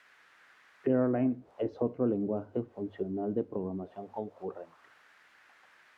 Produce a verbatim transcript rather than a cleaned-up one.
Erlang es otro lenguaje funcional de programación concurrente.